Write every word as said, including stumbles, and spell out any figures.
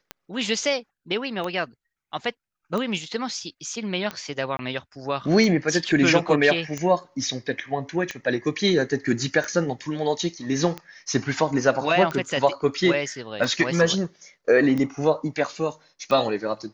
Oui, je sais, mais oui, mais regarde. En fait, bah oui, mais justement, si, si le meilleur, c'est d'avoir le meilleur pouvoir, Oui, mais si peut-être que tu les peux le gens qui ont le meilleur copier, pouvoir, ils sont peut-être loin de toi et tu peux pas les copier. Il y a peut-être que dix personnes dans tout le monde entier qui les ont. C'est plus fort de les avoir ouais, toi en que de fait, ça pouvoir t'est. copier. Ouais, c'est vrai. Parce que Ouais, c'est vrai. imagine euh, les, les pouvoirs hyper forts, je sais pas, on les verra peut-être